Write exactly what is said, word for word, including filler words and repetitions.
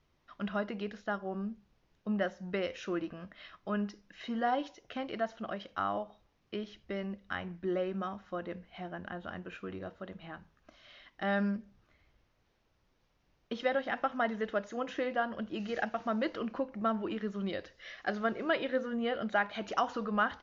Und heute geht es darum, um das Beschuldigen. Und vielleicht kennt ihr das von euch auch. Ich bin ein Blamer vor dem Herrn, also ein Beschuldiger vor dem Herrn. Ähm, ich werde euch einfach mal die Situation schildern und ihr geht einfach mal mit und guckt mal, wo ihr resoniert. Also wann immer ihr resoniert und sagt, hätte ich auch so gemacht,